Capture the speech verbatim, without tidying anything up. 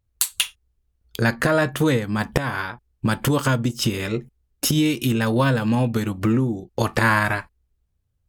Lakalatwe matar matwoke abicel tye I lawala ma obedo blue otara.